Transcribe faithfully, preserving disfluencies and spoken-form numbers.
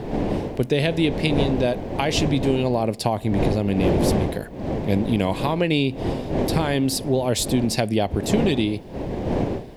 but they have the opinion that I should be doing a lot of talking because I'm a native speaker. And, you know, how many times will our students have the opportunity